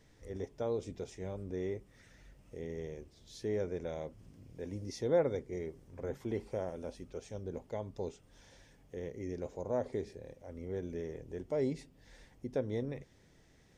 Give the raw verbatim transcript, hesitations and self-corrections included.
el estado de situación de eh, sea de la, del índice verde, que refleja la situación de los campos eh, y de los forrajes eh, a nivel de, del país, y también